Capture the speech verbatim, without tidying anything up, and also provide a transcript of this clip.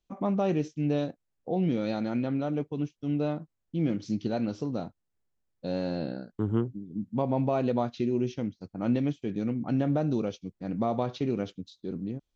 apartman dairesinde olmuyor. Yani annemlerle konuştuğumda bilmiyorum sizinkiler nasıl da ee, Hı hı. babam bağla bahçeyle uğraşıyormuş zaten. Anneme söylüyorum. Annem ben de uğraşmak yani bağ bahçeyle uğraşmak istiyorum diyor.